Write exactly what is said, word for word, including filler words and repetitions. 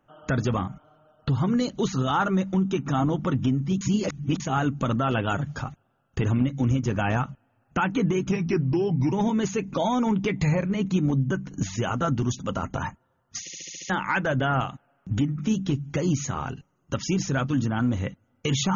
तर्जमा, तो हमने उस गार में उनके कानों पर गिनती की एक साल पर्दा लगा रखा। फिर हमने उन्हें जगाया ताकि देखें कि दो गिरोहों में से कौन उनके ठहरने की मुद्दत ज्यादा दुरुस्त बताता है। अददा, गिनती के कई साल। तफसीर सिरातुल जिनान में है, इरशाद